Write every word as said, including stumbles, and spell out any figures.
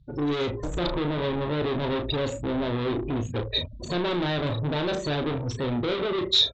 i svakoj novoj noveri, novoj pjesmi, novoj izvedbi. Sa nama evo danas Adil Husein Begović,